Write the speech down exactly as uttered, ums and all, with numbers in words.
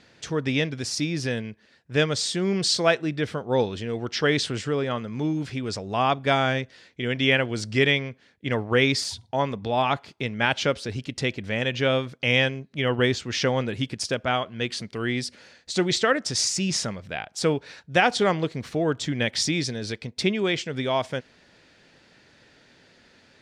toward the end of the season, them assume slightly different roles. You know, where Trace was really on the move. He was a lob guy. You know, Indiana was getting, you know, Race on the block in matchups that he could take advantage of. And, you know, Race was showing that he could step out and make some threes. So we started to see some of that. So that's what I'm looking forward to next season, is a continuation of the offense.